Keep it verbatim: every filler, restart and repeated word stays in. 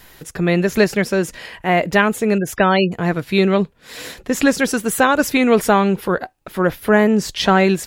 Let's come in. This listener says, uh, Dancing in the Sky, I have a funeral. This listener says, the saddest funeral song for for a friend's child's